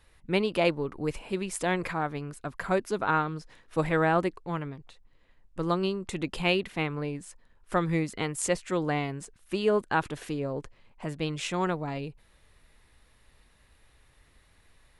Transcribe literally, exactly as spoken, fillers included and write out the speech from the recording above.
many gabled with heavy stone carvings of coats of arms for heraldic ornament, belonging to decayed families from whose ancestral lands field after field has been shorn away